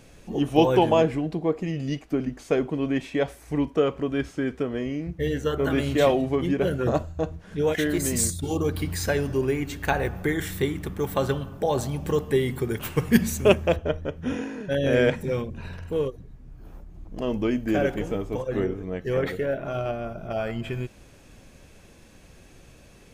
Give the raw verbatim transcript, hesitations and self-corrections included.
E vou pode, tomar né? junto com aquele líquido ali que saiu quando eu deixei a fruta apodrecer também. Exatamente. Quando eu deixei a uva e, virar. Mano, eu acho que esse soro aqui que saiu do leite, cara, é perfeito pra eu fazer um pozinho proteico depois. Né? É, é, então, pô. Não, doideira cara, pensar nessas pode? coisas, né, cara? Eu acho que a, a ingenuidade